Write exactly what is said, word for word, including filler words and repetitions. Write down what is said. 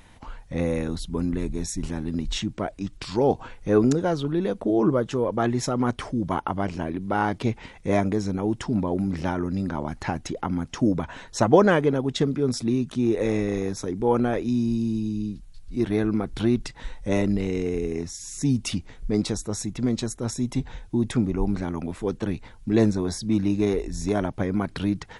eh usibonileke sidlale nechipa idraw eh uncikazi ulile khulu batsho balisa amathuba abadlali bakhe eh angeze na uthumba umdlalo ningawathathi amathuba sabona ke na ku Champions League eh sayibona i i Real Madrid and uh, City Manchester City Manchester City uthumbile umdlalo ngo four three umlenze wesibili ke ziya lapha eMadrid